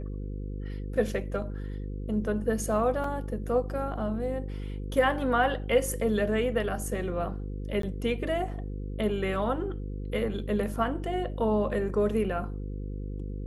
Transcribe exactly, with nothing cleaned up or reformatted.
Perfecto. Entonces ahora te toca, a ver, ¿qué animal es el rey de la selva? ¿El tigre, el león, el elefante o el gorila?